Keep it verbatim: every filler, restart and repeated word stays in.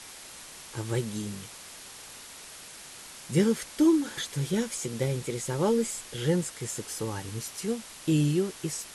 о вагине. Дело в том, что я всегда интересовалась женской сексуальностью и ее историей.